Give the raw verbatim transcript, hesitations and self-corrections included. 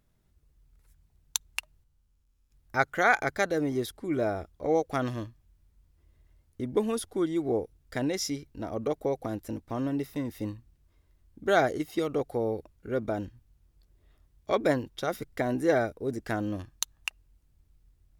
Accra Academy yɛ school a ɔwɔ kwan ho. Ibohu school yi wɔ Kanesi na Odoko kwantempɔn no ne mfimfini. Bra efi Odoko reba no. Ɔbɛn traffic kandzea a odi kan no.